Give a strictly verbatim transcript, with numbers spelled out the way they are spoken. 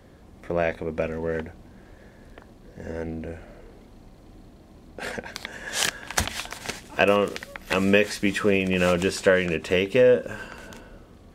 for lack of a better word. And I don't, I'm mixed between, you know, just starting to take it